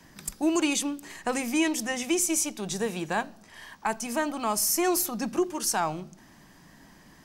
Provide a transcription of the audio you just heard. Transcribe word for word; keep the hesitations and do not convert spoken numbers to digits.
O humorismo alivia-nos das vicissitudes da vida, ativando o nosso senso de proporção,